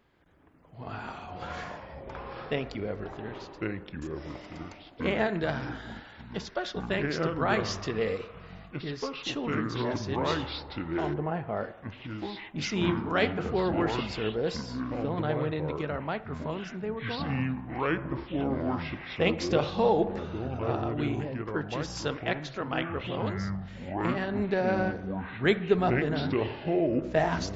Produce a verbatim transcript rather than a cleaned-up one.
Wow. Thank you, Everthirst. Thank you, Everthirst. And uh, a special thanks and, to Bryce uh, today. His children's message calmed to my heart. You see, right before worship service, Phil and I went in to get our microphones, and they were gone. See, right before worship service, thanks to Hope, uh, we had purchased some extra microphones and uh, rigged them up in a fast